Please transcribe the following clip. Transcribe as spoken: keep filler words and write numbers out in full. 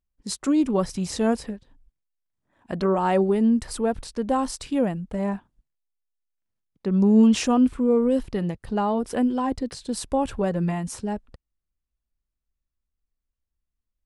The street was deserted. A dry wind swept the dust here and there. The moon shone through a rift in the clouds and lighted the spot where the man slept.